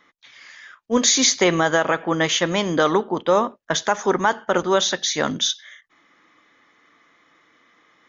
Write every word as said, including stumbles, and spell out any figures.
Un sistema de reconeixement de locutor està format per dues seccions.